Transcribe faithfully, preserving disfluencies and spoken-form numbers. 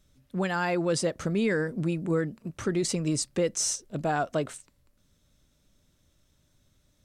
when I was at Premiere, we were producing these bits about like